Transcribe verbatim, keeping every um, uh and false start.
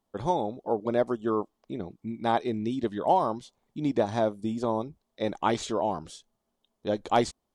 at home or whenever you're, you know, not in need of your arms, you need to have these on and ice your arms. Like ice